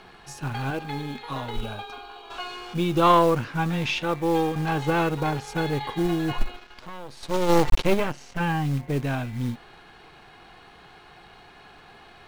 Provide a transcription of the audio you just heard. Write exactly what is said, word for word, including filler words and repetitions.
سحر می آید. بیدار همه شب و نظر بر سر کوه، تا صبح کی از سنگ به در می